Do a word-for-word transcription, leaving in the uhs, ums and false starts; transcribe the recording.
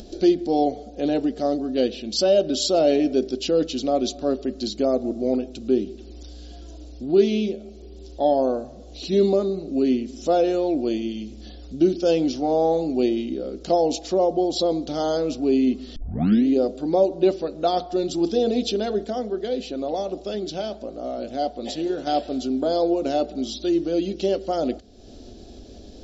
people in every congregation. Sad to say that the church is not as perfect as God would want it to be. We are human. We fail. We do things wrong. We uh, cause trouble sometimes. We, we uh, promote different doctrines within each and every congregation. A lot of things happen. Uh, it happens here, happens in Brownwood, happens in Steveville. You can't find a